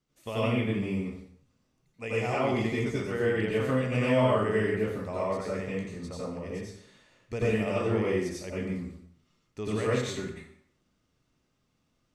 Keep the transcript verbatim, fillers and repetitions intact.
funny to me, like how we think that they're very different, and they are very different dogs, I think, in some ways. But in other ways, I mean, those registered